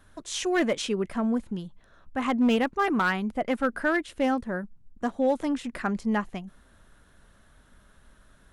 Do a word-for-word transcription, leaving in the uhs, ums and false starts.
felt sure that she would come with me, but had made up my mind that if her courage failed her, the whole thing should come to nothing.